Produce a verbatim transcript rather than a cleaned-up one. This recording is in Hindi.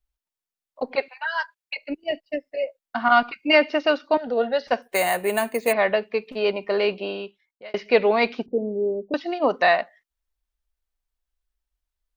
और कितना कितनी अच्छे से, हाँ कितने अच्छे से उसको हम धुल भी सकते हैं बिना किसी हेडक के कि ये निकलेगी या इसके रोए खींचेंगे, कुछ नहीं होता है।